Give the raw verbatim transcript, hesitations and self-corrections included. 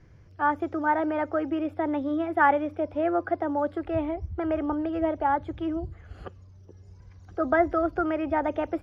आज से तुम्हारा मेरा कोई भी रिश्ता नहीं है। सारे रिश्ते थे वो ख़त्म हो चुके हैं। मैं मेरी मम्मी के घर पे आ चुकी हूँ। तो बस दोस्तों, मेरी ज़्यादा कैपेसिटी